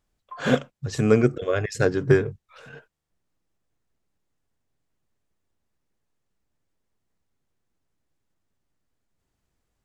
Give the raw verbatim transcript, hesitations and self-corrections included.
맛있는 것도 많이 사주대요.